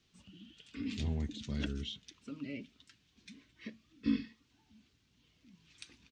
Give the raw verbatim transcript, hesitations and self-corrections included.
I don't like spiders. Someday.